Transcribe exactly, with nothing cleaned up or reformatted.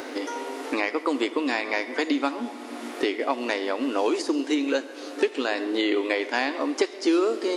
Ngài có công việc của Ngài, Ngài cũng phải đi vắng. Thì cái ông này ông nổi xung thiên lên, tức là nhiều ngày tháng ông chất chứa cái